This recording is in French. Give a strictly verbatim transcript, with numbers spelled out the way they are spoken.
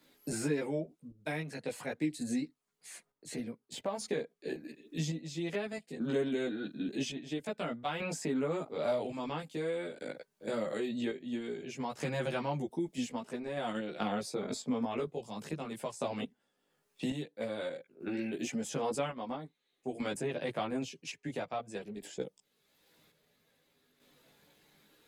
zéro, bang, ça t'a frappé, tu dis, c'est là. Je pense que euh, j'irai avec le, le, le j'ai, j'ai fait un bang, c'est là, euh, au moment que euh, euh, y a, y a, je m'entraînais vraiment beaucoup, puis je m'entraînais à, un, à, un, ce, ce moment-là pour rentrer dans les forces armées. Puis euh, le, je me suis rendu à un moment pour me dire, hey Colin, je, je suis plus capable d'y arriver tout seul.